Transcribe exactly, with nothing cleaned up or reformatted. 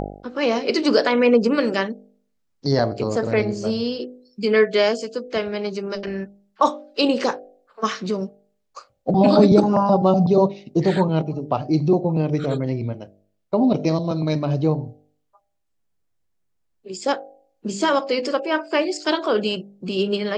apa ya? Itu juga time management kan? Iya betul, It's a time management. Frenzy, Dinner Dash itu time management. Oh, ini Kak, Mahjong. Oh iya, mahjong. Itu aku ngerti tuh, Pak. Itu aku ngerti cara mainnya gimana. Kamu ngerti emang main, main mahjong? Bisa, bisa waktu itu. Tapi aku kayaknya sekarang kalau di di ini